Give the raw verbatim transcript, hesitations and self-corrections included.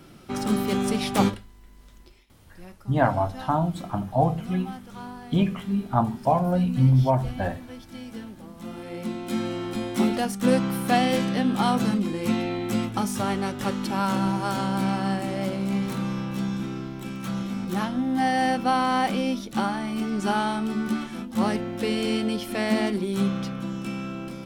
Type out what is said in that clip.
sechsundvierzig Stopp. Near our towns and outly, equally and fairly in warfare. Und das Glück fällt im Augenblick aus seiner Kartei. Lange war ich einsam, heut bin ich verliebt.